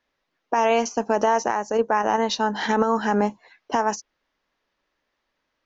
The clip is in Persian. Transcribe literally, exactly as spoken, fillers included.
برای استفاده از اعضای بدنشان همه و همه توسط